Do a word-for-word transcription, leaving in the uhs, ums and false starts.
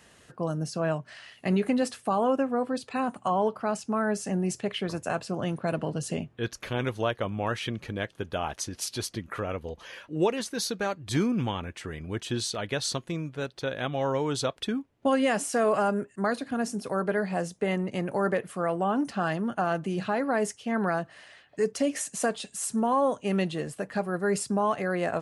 in the soil. And you can just follow the rover's path all across Mars in these pictures. It's absolutely incredible to see. It's kind of like a Martian connect the dots. It's just incredible. What is this about dune monitoring, which is, I guess, something that uh, M R O is up to? Well, yes. So um, Mars Reconnaissance Orbiter has been in orbit for a long time. Uh, the HiRISE camera, it takes such small images that cover a very small area of